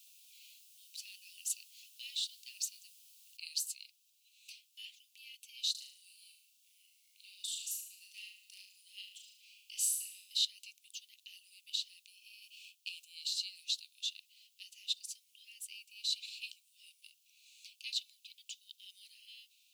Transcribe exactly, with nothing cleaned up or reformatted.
مبتلا هستن. هشتاد درصد ارثیه. محرومیت اجتماعی یا سوء تفاهم، اضطراب شدید میتونه علائم شبیه ای دی اچ دی داشته باشه و تشخیص اونها از ای دی اچ دی خیلی مهمه. گرچه ممکنه تو امان هم